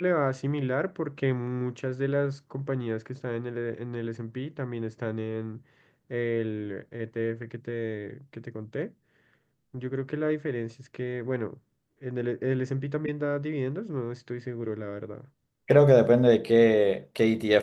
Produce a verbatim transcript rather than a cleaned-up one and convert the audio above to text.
Le va similar porque muchas de las compañías que están en el, en el S and P también están en el E T F que te, que te conté. Yo creo que la diferencia es que, bueno, en el, el S and P también da dividendos, no estoy seguro, la verdad. Creo que depende de qué, qué E T F